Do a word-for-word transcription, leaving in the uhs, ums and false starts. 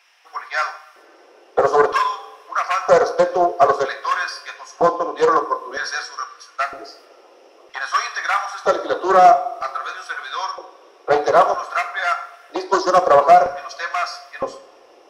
colegiado, pero sobre todo una falta de respeto a los electores que con su voto nos dieron la oportunidad de ser sus representantes. Quienes hoy integramos esta legislatura a través de un servidor, reiteramos nuestra amplia disposición a trabajar en los temas que nos